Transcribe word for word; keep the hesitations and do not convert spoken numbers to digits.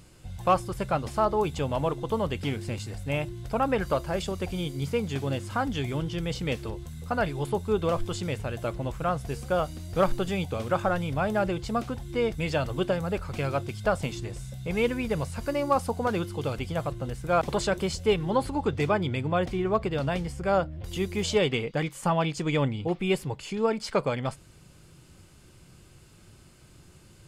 ファースト、セカンド、サードを一応守ることのできる選手ですね。トラメルとは対照的ににせんじゅうごねんさんじゅうよん巡目指名とかなり遅くドラフト指名されたこのフランスですが、ドラフト順位とは裏腹にマイナーで打ちまくってメジャーの舞台まで駆け上がってきた選手です。 エムエルビー でも昨年はそこまで打つことができなかったんですが、今年は決してものすごく出番に恵まれているわけではないんですが、じゅうきゅう試合で打率さん割いちぶよん厘、オーピーエス もきゅう割近くあります。